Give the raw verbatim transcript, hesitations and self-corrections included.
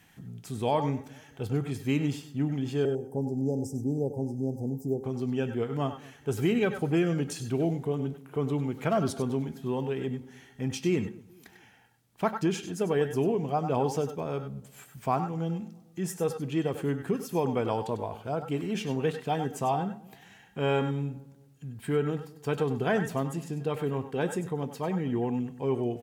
zu sorgen, dass möglichst wenig Jugendliche konsumieren, dass sie weniger konsumieren, vernünftiger konsumieren, wie auch immer, dass weniger Probleme mit Drogenkonsum, mit Cannabiskonsum insbesondere eben entstehen. Faktisch ist aber jetzt so, im Rahmen der Haushaltsverhandlungen ist das Budget dafür gekürzt worden bei Lauterbach. Ja, es geht eh schon um recht kleine Zahlen. Ähm, für zweitausenddreiundzwanzig sind dafür noch dreizehn Komma zwei Millionen Euro